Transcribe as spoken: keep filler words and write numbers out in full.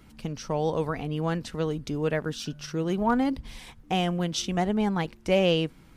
control over anyone to really do whatever she truly wanted. And when she met a man like Dave,